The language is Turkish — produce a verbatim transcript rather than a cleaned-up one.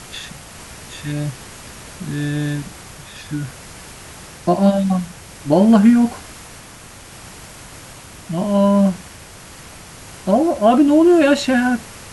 Şey, e, şu. Aa, vallahi yok. Aa, aa, abi ne oluyor ya şey?